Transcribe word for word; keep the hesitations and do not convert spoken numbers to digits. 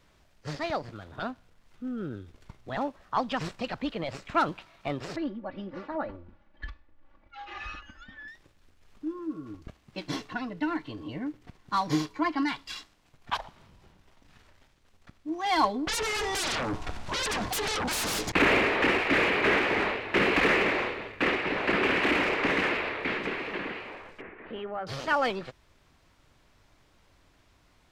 Salesman, huh? Hmm. Well, I'll just take a peek in his trunk and see what he's selling. Hmm. It's kind of dark in here. I'll strike a match. Well... He was selling...